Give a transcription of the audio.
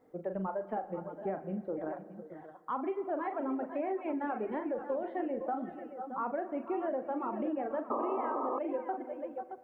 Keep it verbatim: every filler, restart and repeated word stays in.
விட்டது மதச்சார்பின்மைக்கு அப்படின்னு சொல்றாரு. அப்படின்னு சொன்னா இப்ப நம்ம கேள்வி என்ன அப்படின்னா, இந்த சோசியலிசம் அப்புறம் செக்யூலரிசம் அப்படிங்கிறத புரியாம எப்ப